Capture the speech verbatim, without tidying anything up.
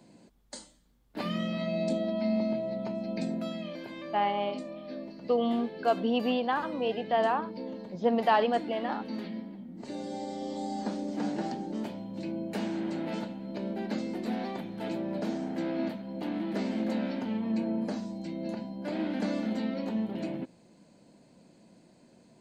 है तुम कभी भी ना मेरी तरह जिम्मेदारी मत लेना।